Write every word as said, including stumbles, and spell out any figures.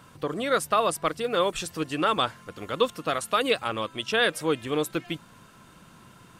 Турнира стало спортивное общество «Динамо». В этом году в Татарстане оно отмечает свой девяносто пятый.